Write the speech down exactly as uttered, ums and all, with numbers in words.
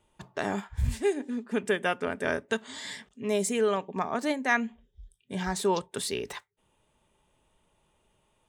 kun tuli tatuointi otettu. Niin silloin, kun mä otin tämän, niin hän suuttui siitä.